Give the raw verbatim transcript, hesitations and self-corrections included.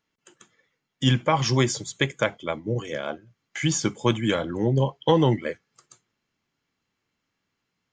Il part jouer son spectacle à Montréal, puis se produit à Londres en anglais.